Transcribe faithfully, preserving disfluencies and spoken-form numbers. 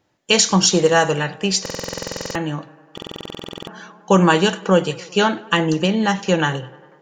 Es considerado el artista contemporáneo con mayor proyección a nivel nacional.